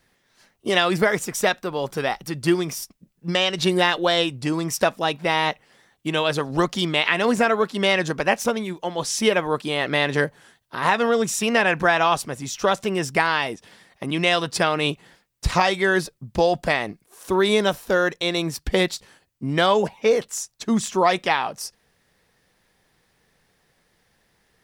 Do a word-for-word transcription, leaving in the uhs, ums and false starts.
you know, he's very susceptible to that, to doing, managing that way, doing stuff like that. You know, as a rookie man, I know he's not a rookie manager, but that's something you almost see out of a rookie manager. I haven't really seen that out of Brad Ausmus. He's trusting his guys. And you nailed it, Tony. Tigers bullpen, three and a third innings pitched, no hits, two strikeouts.